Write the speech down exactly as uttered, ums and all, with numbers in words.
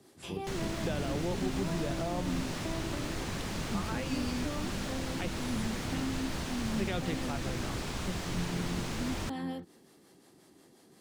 Dah lah, what would do that? Um, I, I think I'll take five right now.